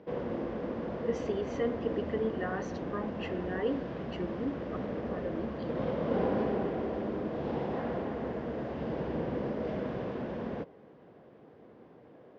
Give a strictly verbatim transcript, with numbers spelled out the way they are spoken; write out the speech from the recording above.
The season typically lasts from July to June of the following year.